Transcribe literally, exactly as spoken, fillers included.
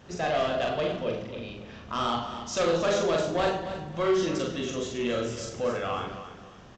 Is that uh, that whiteboard thingy. Uh, so the question was, what versions of Visual Studio is it supported on?